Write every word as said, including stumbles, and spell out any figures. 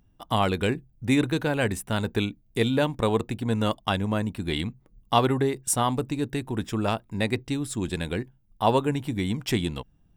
ആളുകൾ ദീർഘകാലാടിസ്ഥാനത്തിൽ എല്ലാം പ്രവർത്തിക്കുമെന്ന് അനുമാനിക്കുകയും അവരുടെ സാമ്പത്തികത്തെക്കുറിച്ചുള്ള നെഗറ്റീവ് സൂചനകൾ അവഗണിക്കുകയും ചെയ്യുന്നു.